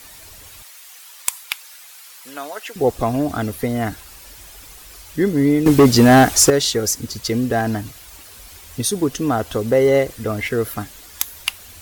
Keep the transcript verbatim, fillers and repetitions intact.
Na wɔtwe bɔ pa ho anofɛn a Wimiri no begina Celsius nchichemu dana. Nsubotu ma to bɛyɛ dɔnhwerefa.